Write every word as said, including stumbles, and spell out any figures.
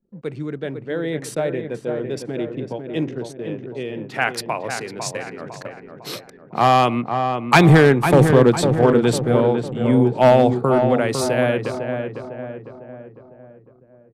but he would have been very excited that there are this many people interested in tax policy in the state of North Dakota. Um, um, I'm here in full-throated support of this bill. You all heard what I said.